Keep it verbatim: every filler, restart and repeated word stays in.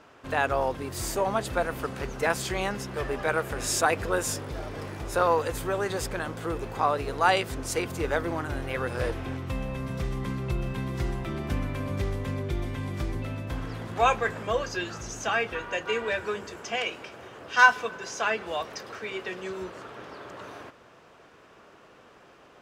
That'll be so much better for pedestrians. It'll be better for cyclists. So it's really just going to improve the quality of life and safety of everyone in the neighborhood. Robert Moses decided that they were going to take half of the sidewalk to create a new